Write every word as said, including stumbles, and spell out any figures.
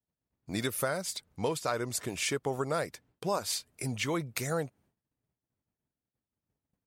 Need it fast? Most items can ship overnight. Plus, enjoy guaranteed